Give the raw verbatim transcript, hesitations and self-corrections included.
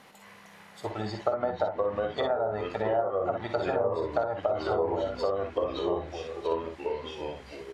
Su principal meta era la de crear aplicaciones musicales para software.